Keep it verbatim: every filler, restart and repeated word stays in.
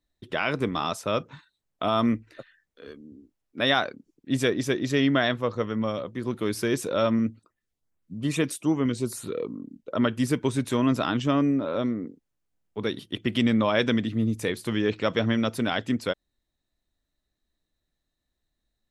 Gardemaß hat. Ähm, äh, naja, ist ja, ist, ja, ist ja immer einfacher, wenn man ein bisschen größer ist. Ähm, wie schätzt du, wenn wir uns jetzt ähm, einmal diese Position uns anschauen, ähm, oder ich, ich beginne neu, damit ich mich nicht selbst verwirre. Ich glaube, wir haben im Nationalteam zwei